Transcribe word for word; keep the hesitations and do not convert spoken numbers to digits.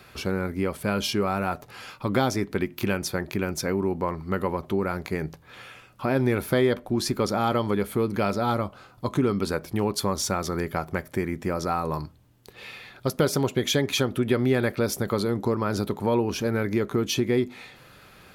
az energia felső árát, a gázét pedig kilencvenkilenc euróban megawattóránként. Ha ennél feljebb kúszik az áram vagy a földgáz ára, a különbözet nyolcvan százalékát megtéríti az állam. Azt persze most még senki sem tudja, milyenek lesznek az önkormányzatok valós energiaköltségei,